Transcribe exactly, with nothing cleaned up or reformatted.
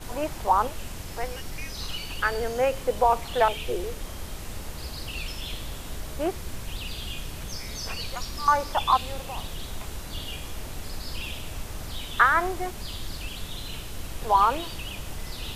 this one, when you and you make the box like this, this is the height of your box. And one